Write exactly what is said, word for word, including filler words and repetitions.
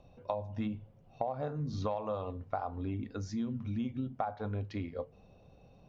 of the Hohenzollern family assumed legal paternity.